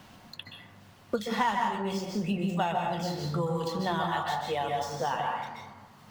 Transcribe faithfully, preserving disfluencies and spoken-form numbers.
But the happiness to hear five minutes ago is now actually outside.